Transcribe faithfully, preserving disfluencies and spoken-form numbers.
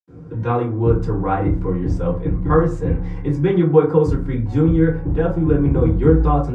Dollywood to ride it for yourself in person. It's been your boy Coaster Freak Junior Definitely let me know your thoughts on